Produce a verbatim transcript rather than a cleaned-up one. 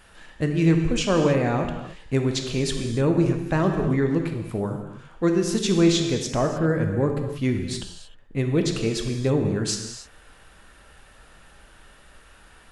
and either push our way out, in which case we know we have found what we are looking for, or the situation gets darker and more confused, in which case we know we are